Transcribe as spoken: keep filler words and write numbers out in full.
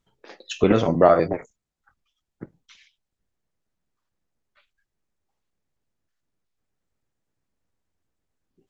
Su quello sono bravi.